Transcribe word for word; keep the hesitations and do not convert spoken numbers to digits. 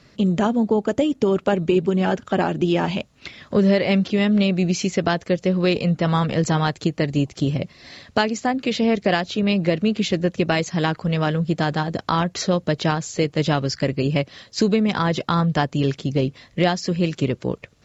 इन दावों को कतई तौर पर बेबुनियाद करार दिया है। उधर एम क्यू एम ने बीबीसी से बात करते हुए इन तमाम इल्जामात की तरदीद की है। पाकिस्तान के शहर कराची में गर्मी की शिद्दत के बायस हलाक होने वालों की तादाद आठ सौ पचास से तजावुज कर गई है। सूबे में आज आम तातील की गई। रियाज सुहेल की रिपोर्ट।